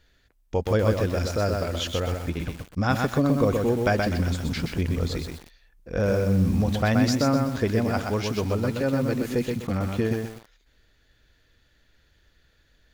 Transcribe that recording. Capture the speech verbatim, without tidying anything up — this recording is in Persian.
با پای آتل بسته از ورزشگاه رفت بیرون. من فکر کنم گاکپو بدجوری مصدوم شد تو این بازی. مطمئن نیستم، خیلی هم اخبارش رو دنبال نکردم، ولی فکر میکنم که